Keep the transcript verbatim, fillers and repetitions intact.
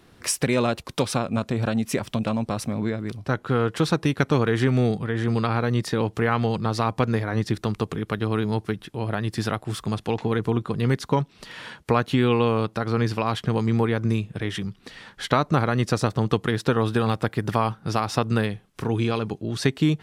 strieľať, kto sa na tej hranici a v tom danom pásme objavil. Tak čo sa týka toho režimu, režimu na hranici, alebo priamo na západnej hranici, v tomto prípade hovorím opäť o hranici s Rakúskom a Spolkovou republikou Nemecko, platil tzv. Zvláštny alebo mimoriadny režim. Štátna hranica sa v tomto priestore rozdiela na také dva zásadné pruhy alebo úseky.